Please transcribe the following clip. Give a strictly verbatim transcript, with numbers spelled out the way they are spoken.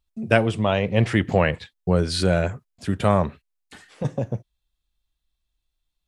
that was my entry point, was uh, through Tom.